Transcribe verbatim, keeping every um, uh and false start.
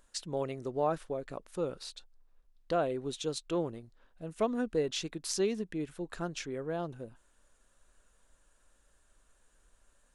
Next morning the wife woke up first. Day was just dawning, and from her bed she could see the beautiful country around her.